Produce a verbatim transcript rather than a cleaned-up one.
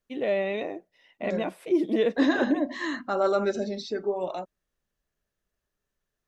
filha é, é minha É. filha. A Lala mesmo, a gente chegou